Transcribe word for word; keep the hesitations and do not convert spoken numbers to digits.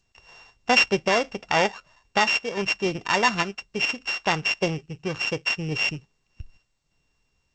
Das bedeutet auch, dass wir uns gegen allerhand Besitzstandsdenken durchsetzen müssen.